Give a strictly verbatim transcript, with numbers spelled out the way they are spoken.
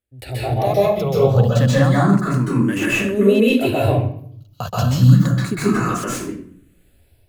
धर्मापित्रोः परिचर्यां कर्तुं न शक्नोमीति अहम् अतीव दुःखितः अस्मि।